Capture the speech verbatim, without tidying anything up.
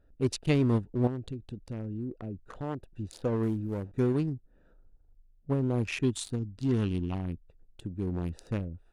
It came of wanting to tell you I can't be sorry you are going, when I should so dearly like to go myself.